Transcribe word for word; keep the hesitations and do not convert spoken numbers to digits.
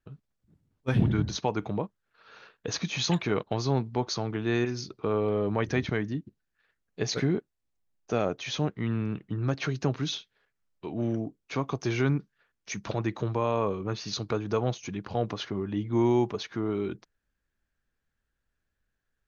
ou Ouais. de, de sport de combat. Est-ce que tu sens que en faisant boxe anglaise, euh, Muay Thai, tu m'avais dit, est-ce Ouais. que t'as, tu sens une, une maturité en plus? Ou, tu vois, quand t'es jeune, tu prends des combats, euh, même s'ils sont perdus d'avance, tu les prends parce que l'ego, parce que